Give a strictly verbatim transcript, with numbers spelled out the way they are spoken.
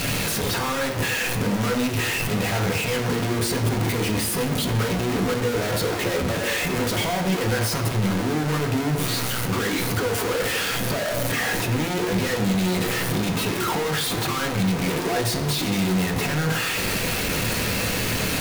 some time, the money, and to have a ham radio simply because you think you might need it one day, that's okay. But if it's a hobby and that's something you really want to do, great, go for it. But to me, again, you need, you need to take a course, some time, you need to get a license, you need an antenna.